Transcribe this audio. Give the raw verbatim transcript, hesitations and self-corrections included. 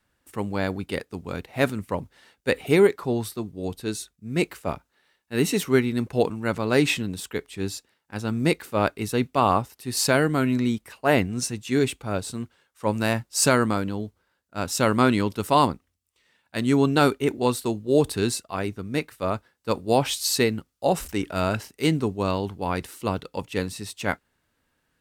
from where we get the word heaven from. But here it calls the waters mikvah. Now this is really an important revelation in the scriptures, as a mikvah is a bath to ceremonially cleanse a Jewish person from their ceremonial uh, ceremonial defilement. And you will note it was the waters, that is the mikvah, that washed sin off the earth in the worldwide flood of Genesis chapter.